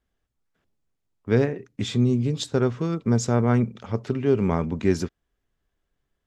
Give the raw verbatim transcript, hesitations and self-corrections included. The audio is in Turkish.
Ve işin ilginç tarafı mesela ben hatırlıyorum abi bu Gezi